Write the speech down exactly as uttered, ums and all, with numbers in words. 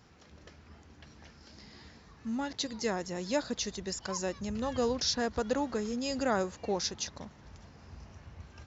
мальчик дядя я хочу тебе сказать немного лучшая подруга я не играю в кошечку